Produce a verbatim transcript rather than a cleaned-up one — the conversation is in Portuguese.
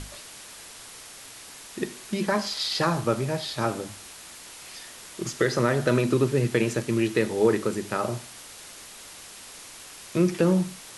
Me rachava, me rachava. Os personagens também tudo foi referência a filme de terror e coisa e tal. Então,